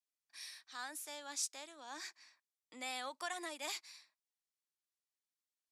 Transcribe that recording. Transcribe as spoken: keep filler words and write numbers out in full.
反省はしてるわ。ねえ、怒らないで。